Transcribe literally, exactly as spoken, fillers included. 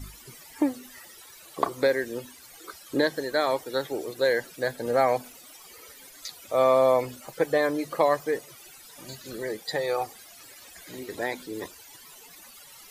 It was better than nothing at all, because that's what was there, nothing at all. Um, I put down new carpet. You can't really tell. I need to vacuum it.